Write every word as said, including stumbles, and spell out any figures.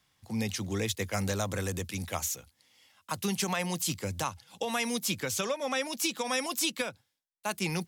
cum ne ciugulește candelabrele de prin casă. Atunci o maimuțică, da, o maimuțică, să luăm o maimuțică, o maimuțică! Tati, nu